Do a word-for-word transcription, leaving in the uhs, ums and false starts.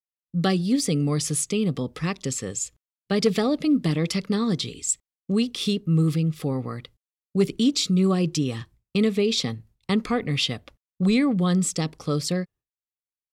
By using more sustainable practices, by developing better technologies, we keep moving forward. With each new idea, innovation, and partnership, we're one step closer